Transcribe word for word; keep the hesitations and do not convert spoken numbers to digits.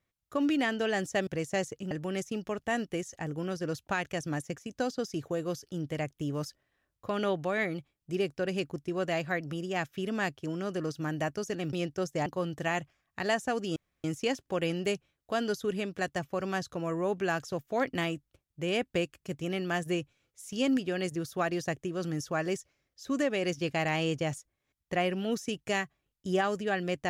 combinando lanzamientos de empresas en álbumes importantes, algunos de los podcasts más exitosos y juegos interactivos. Conor Byrne, director ejecutivo de iHeartMedia, afirma que uno de los mandatos de elementos de encontrar a las audiencias, por ende, cuando surgen plataformas como Roblox o Fortnite de Epic, que tienen más de cien millones de usuarios activos mensuales, su deber es llegar a ellas, traer música y audio al meta